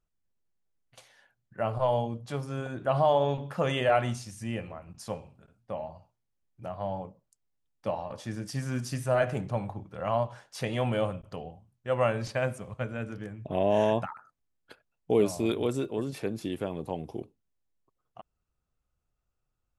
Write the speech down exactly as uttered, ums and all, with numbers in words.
然后就是，然后课业压力其实也蛮重的，对啊然后，对啊，其实其实其实还挺痛苦的，然后钱又没有很多，要不然现在怎么会在这边打，哦，我也是，对啊？我也是，我是前期非常的痛苦，